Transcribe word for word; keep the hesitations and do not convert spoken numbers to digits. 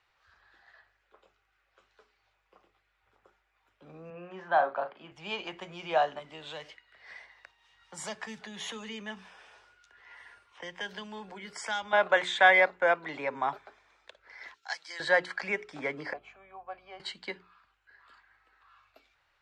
Не знаю как. И дверь это нереально держать закрытую все время. Это, думаю, будет самая большая проблема. А держать в клетке я не хочу ее в вольерчике.